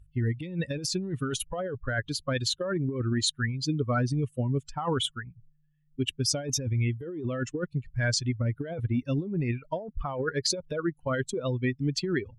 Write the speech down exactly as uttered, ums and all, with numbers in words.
Here again, Edison reversed prior practice by discarding rotary screens and devising a form of tower screen, which besides having a very large working capacity by gravity, eliminated all power except that required to elevate the material.